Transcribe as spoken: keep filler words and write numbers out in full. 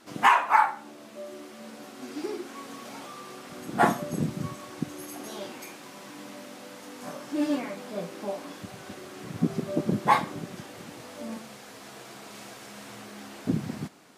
Here, good boy.